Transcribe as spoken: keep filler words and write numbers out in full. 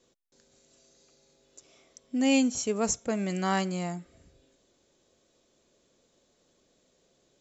нэнси воспоминания